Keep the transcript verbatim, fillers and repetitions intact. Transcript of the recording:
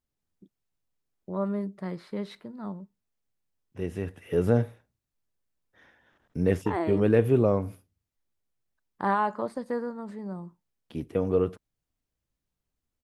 O Homem de Tai Chi, acho que não. Tem certeza? Nesse filme É. ele é vilão. Ah, com certeza eu não vi, não. Que tem um garoto.